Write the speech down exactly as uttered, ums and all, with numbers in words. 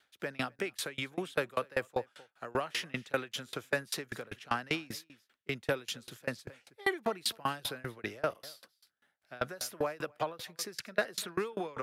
spending up big. So you've also got, therefore, a Russian intelligence offensive, you've got a Chinese intelligence offensive. Everybody spies on everybody else. Uh, that's the way that politics is conducted. It's the real world of